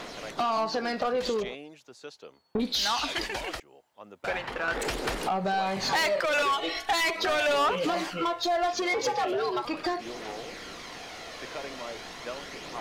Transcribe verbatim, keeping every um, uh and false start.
Oh, se ne entri tu. Which? No. Per entrare. Vabbè. Eccolo, eccolo. Ma, ma c'è la silenziata blu, ma che cazzo?